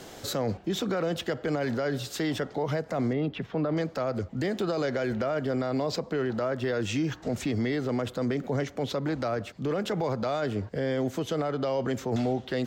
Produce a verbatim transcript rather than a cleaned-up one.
Isso garante que a penalidade seja corretamente fundamentada. Dentro da legalidade, a nossa prioridade é agir com firmeza, mas também com responsabilidade. Durante a abordagem, eh, o funcionário da obra informou que a